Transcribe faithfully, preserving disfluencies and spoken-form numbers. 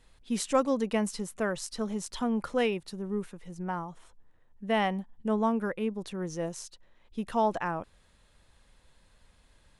He struggled against his thirst till his tongue clave to the roof of his mouth. Then, no longer able to resist, he called out,